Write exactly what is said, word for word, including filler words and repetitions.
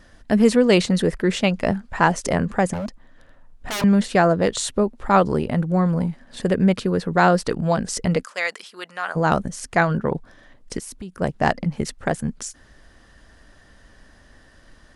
of his relations with Grushenka, past and present. Pan Musyalevich spoke proudly and warmly, so that Mitya was roused at once and declared that he would not allow the scoundrel to speak like that in his presence.